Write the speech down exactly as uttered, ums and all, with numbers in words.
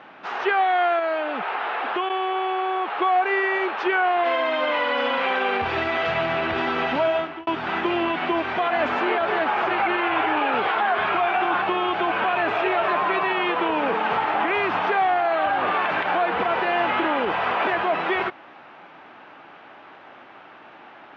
do Corinthians! Quando tudo parecia decidido, quando tudo parecia definido, Christian foi para dentro, pegou firme.